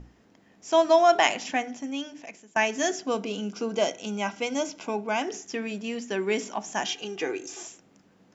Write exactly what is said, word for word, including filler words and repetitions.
so lower back strengthening exercises will be included in their fitness programmes to reduce the risk of such injuries